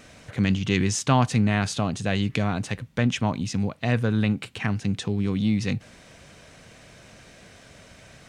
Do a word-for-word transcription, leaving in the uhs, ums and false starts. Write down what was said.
recommend you do is starting now, starting today, you go out and take a benchmark using whatever link counting tool you're using.